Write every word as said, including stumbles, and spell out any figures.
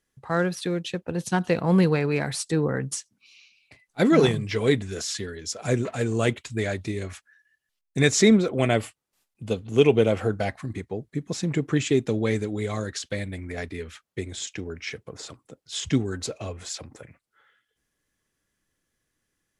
part of stewardship, but it's not the only way we are stewards. I really um, enjoyed this series. I I liked the idea of, and it seems that when I've, the little bit I've heard back from people, people seem to appreciate the way that we are expanding the idea of being a stewardship of something, stewards of something.